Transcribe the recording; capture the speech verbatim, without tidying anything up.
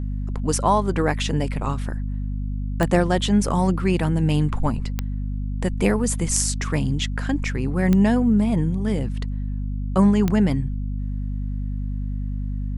was all the direction they could offer. But their legends all agreed on the main point, that there was this strange country where no men lived, only women.